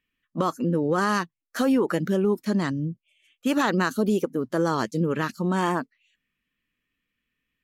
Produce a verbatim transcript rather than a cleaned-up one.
บอกหนูว่าเขาอยู่กันเพื่อลูกเท่านั้นที่ผ่านมาเขาดีกับหนูตลอดจนหนูรักเขามาก